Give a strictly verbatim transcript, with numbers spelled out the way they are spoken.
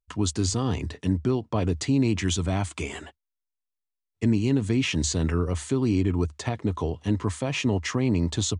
was designed and built by the teenagers of Afghan. In the Innovation Center affiliated with technical and professional training to support